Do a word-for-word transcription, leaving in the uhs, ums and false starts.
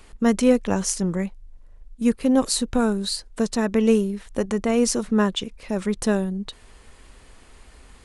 My dear Glastonbury, you cannot suppose that I believe that the days of magic have returned.